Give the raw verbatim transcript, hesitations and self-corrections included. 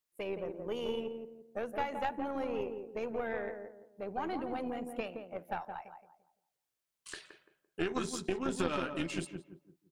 Save and Lee, those guys definitely, they were, they wanted to win this game, it felt like. It was, it was uh, interesting.